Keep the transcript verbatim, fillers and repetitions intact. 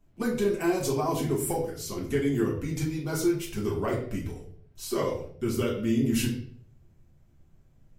LinkedIn Ads allows you to focus on getting your B two B message to the right people. So, does that mean you should